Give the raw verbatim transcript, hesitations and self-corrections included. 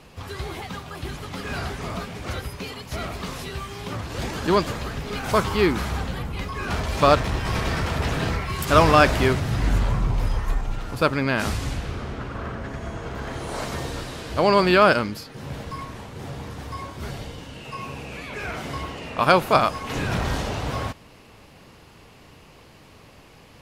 You want... Fuck you, bud. I don't like you. What's happening now? I want one of the items. Our health up.